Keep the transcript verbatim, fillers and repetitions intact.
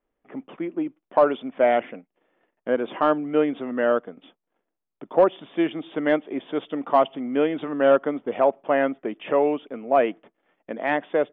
completely partisan fashion, and it has harmed millions of Americans. The court's decision cements a system costing millions of Americans the health plans they chose and liked and access